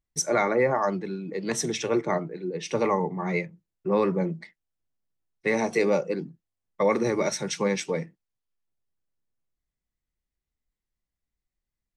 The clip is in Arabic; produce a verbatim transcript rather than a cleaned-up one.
اسأل عليا عند ال- الناس اللي اشتغلت عند اللي اشتغلوا معايا، اللي هو البنك. فهي هتبقى الحوار ده هيبقى أسهل شوية شوية.